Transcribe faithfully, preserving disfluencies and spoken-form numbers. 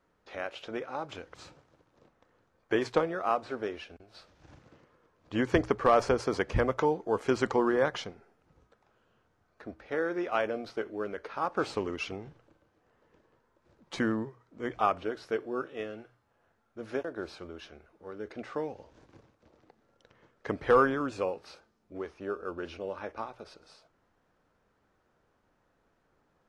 attached to the objects. Based on your observations, do you think the process is a chemical or physical reaction? Compare the items that were in the copper solution to the objects that were in the vinegar solution or the control. Compare your results with your original hypothesis.